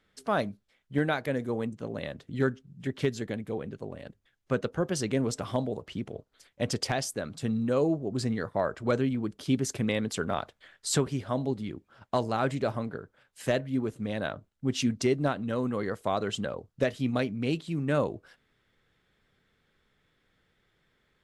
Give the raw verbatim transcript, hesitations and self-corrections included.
fine. You're not going to go into the land. Your, your kids are going to go into the land. But the purpose, again, was to humble the people and to test them, to know what was in your heart, whether you would keep his commandments or not. So he humbled you, allowed you to hunger, fed you with manna, which you did not know nor your fathers know, that he might make you know